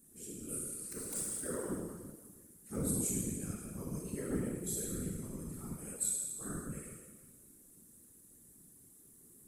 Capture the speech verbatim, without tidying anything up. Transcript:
Council should conduct a public hearing and consider any public comments prior to making.